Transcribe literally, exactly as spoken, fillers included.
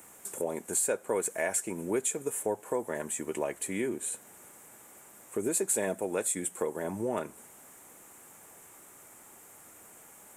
point, the Set Pro is asking which of the four programs you would like to use. For this example, let's use program one.